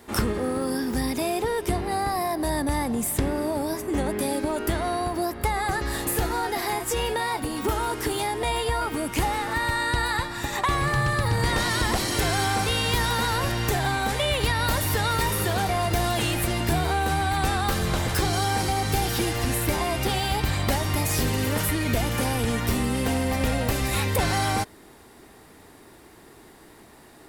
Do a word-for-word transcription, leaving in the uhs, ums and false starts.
壊れるがままにその手をどうだ、そんな始まりを悔やめようか。